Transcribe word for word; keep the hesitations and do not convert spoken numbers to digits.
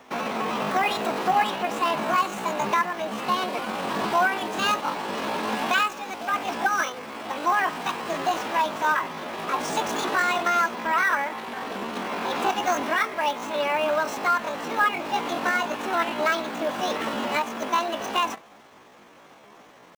thirty to forty percent less than the government standard. For an example, the faster the truck is going, the more effective disc brakes are. At sixty-five miles per hour, a typical drop brake scenario will stop in two hundred fifty-five to two hundred ninety-two feet. That's the Bendix test.